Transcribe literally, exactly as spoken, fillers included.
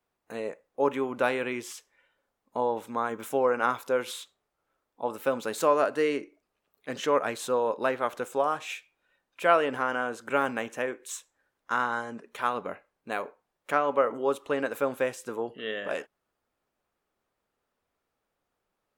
uh, audio diaries of my before and afters of the films I saw that day. In short, I saw Life After Flash, Charlie and Hannah's Grand Night Out, and Caliber. Now, Caliber was playing at the film festival, yeah. but